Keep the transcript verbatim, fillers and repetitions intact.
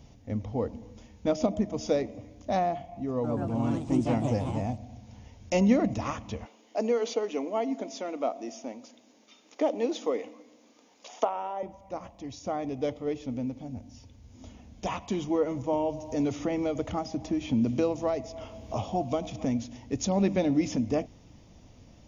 important. Now, some people say, ah, you're overblowing. Things aren't that bad. And you're a doctor, a neurosurgeon. Why are you concerned about these things? I've got news for you. Five doctors signed the Declaration of Independence. Doctors were involved in the framing of the Constitution, the Bill of Rights, a whole bunch of things. It's only been in recent decades